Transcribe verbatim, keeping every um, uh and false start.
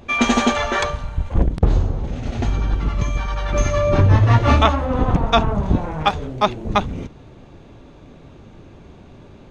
Ah, ah, ah, ah.